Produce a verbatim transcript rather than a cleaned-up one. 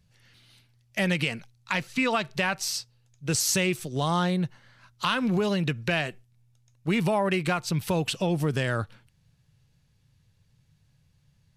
And again, I feel like that's the safe line. I'm willing to bet we've already got some folks over there